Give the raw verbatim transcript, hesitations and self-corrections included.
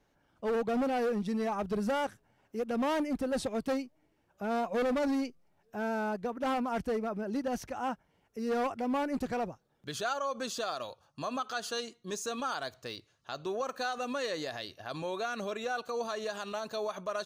oo hogaaminayo injineer Cabdirasaaq iyo dhamaan inta la socotay culamadii gabdhaha ma artay leaderska ah iyo dhamaan inta kaleba bishaaro bishaaro ma maqashay mise ma aragtay hadduu warkaada ma yahay ha moogaan horyaalka u haya hanaanka waxbarashada